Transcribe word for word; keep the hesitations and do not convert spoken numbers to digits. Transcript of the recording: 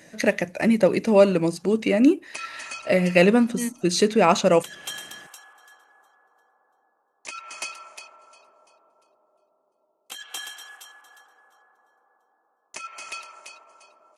فاكرة كانت أنهي توقيت هو اللي مضبوط يعني، آآ غالبًا في الص إمم. في الشتوي عشرة وف